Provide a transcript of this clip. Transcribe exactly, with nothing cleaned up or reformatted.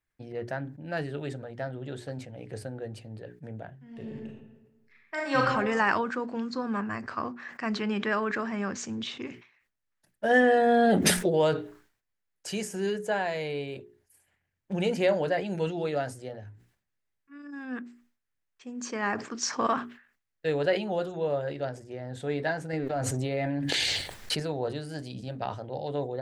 你的单，那就是为什么你当初就申请了一个申根签证，明白？对对对。嗯，那你有考虑来欧洲工作吗，Michael？感觉你对欧洲很有兴趣。嗯，我其实，在五年前我在英国住过一段时间的。嗯，听起来不错。对，我在英国住过一段时间，所以当时那段时间，其实我就自己已经把很多欧洲国家。